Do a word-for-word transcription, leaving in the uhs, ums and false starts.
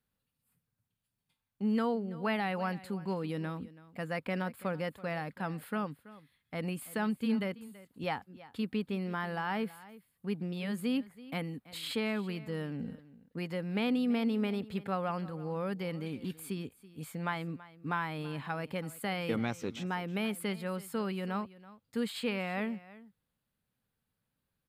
know where I want to go, you know, because I cannot forget where I come from. And it's something that, yeah, keep it in my life with music and share with um, with uh, many, many, many people around the world. And it's it's my my how I can say your message, my message also, you know, to share